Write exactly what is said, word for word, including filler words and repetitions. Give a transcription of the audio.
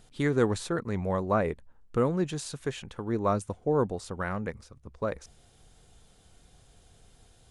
Here there was certainly more light, but only just sufficient to realize the horrible surroundings of the place.